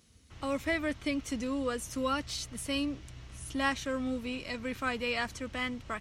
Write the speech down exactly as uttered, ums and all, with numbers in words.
Our favorite thing to do was to watch the same slasher movie every Friday after band practice.